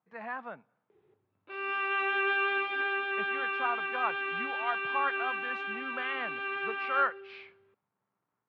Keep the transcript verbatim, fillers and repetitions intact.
to heaven. If you're a child of God, you are part of this new man, the church.